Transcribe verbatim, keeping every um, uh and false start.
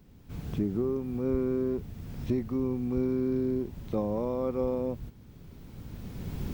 지금은 지금은 따라